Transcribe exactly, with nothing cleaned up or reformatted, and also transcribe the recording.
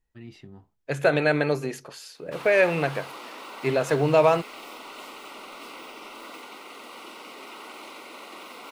Buenísimo. Este también era menos discos. eh, Fue una acá. Y la segunda banda